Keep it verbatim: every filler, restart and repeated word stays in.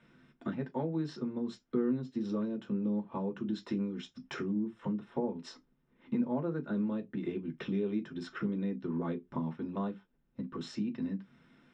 I had always a most earnest desire to know how to distinguish the true from the false, in order that I might be able clearly to discriminate the right path in life, and proceed in it.